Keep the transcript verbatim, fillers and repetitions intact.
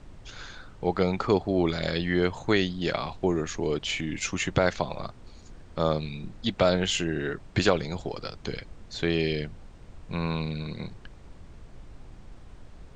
我跟客户来约会议啊，或者说去出去拜访啊，嗯，一般是比较灵活的，对，所以嗯。